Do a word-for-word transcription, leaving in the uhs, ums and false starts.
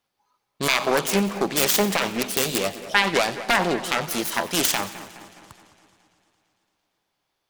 马脖菌普遍生长于田野、花园、道路旁及草地上。